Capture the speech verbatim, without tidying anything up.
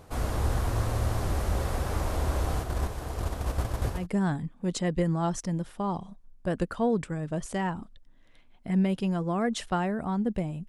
My gun, which had been lost in the fall, but the cold drove us out, and making a large fire on the bank,